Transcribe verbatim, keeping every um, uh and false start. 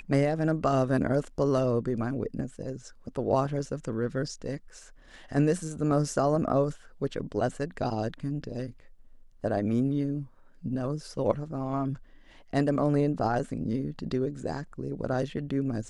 May heaven above and earth below be my witnesses, with the waters of the river Styx, and this is the most solemn oath which a blessed God can take, that I mean you no sort of harm, and am only advising you to do exactly what I should do myself.